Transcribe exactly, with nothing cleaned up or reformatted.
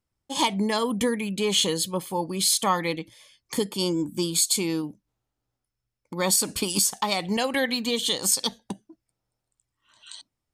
I had no dirty dishes before we started cooking these two recipes. I had no dirty dishes.